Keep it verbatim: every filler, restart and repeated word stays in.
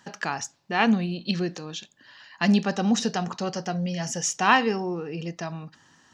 подкаст, да, ну и, и вы тоже. А не потому, что там кто-то там меня заставил или там